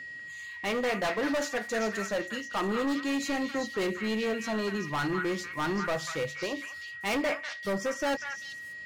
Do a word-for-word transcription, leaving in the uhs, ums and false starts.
and double bus structure వచ్చేసరికి communication to పెరిఫీరియల్స్ అనేది one bus one bus చేస్తే and processor